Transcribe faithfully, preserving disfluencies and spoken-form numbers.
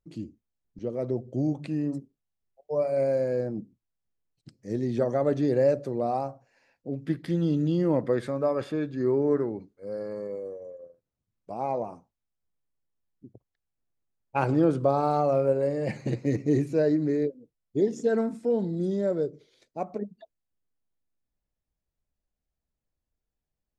Cook. O jogador Cook, é, ele jogava direto lá. Um pequenininho, rapaz, só andava cheio de ouro, é, bala. Carlinhos Bala, velho. É isso aí mesmo. Esse era um fominha, velho. Aprendi